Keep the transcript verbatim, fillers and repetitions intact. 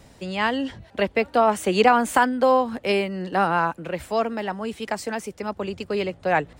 Señal respecto a seguir avanzando en la reforma, en la modificación al sistema político y electoral.